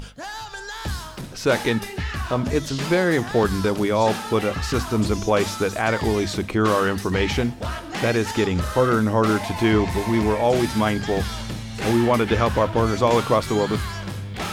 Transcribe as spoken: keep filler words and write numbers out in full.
Second, um, it's very important that we all put uh, systems in place that adequately secure our information. That is getting harder and harder to do, but we were always mindful, and we wanted to help our partners all across the world.